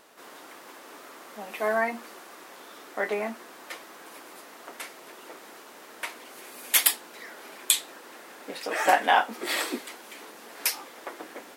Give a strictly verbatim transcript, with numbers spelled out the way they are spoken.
Want to try, Ryan? Or Dan? You're still setting up.